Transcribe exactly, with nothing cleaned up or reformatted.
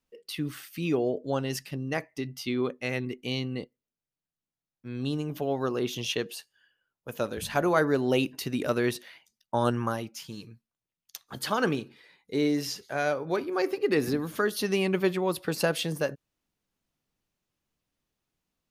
to feel one is connected to and in meaningful relationships with others? How do I relate to the others on my team? Autonomy is uh, what you might think it is. It refers to the individual's perceptions that